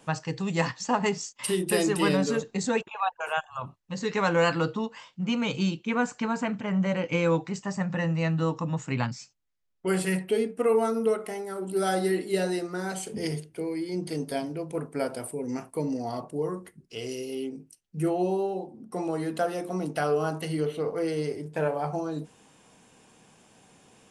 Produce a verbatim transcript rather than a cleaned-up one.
más que tuya, ¿sabes? Sí, te Entonces, bueno, eso, es- entiendo. eso hay que valorarlo. Eso hay que valorarlo. Tú, dime, ¿y qué vas, qué vas a emprender eh, o qué estás emprendiendo como freelance? Pues estoy probando acá en Outlier y además estoy intentando por plataformas como Upwork. Eh, yo, como yo te había comentado antes, yo so- eh, trabajo en el